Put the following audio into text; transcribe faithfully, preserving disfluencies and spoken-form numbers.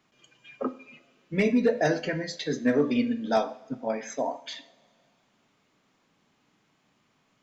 Maybe the alchemist has never been in love, the boy thought.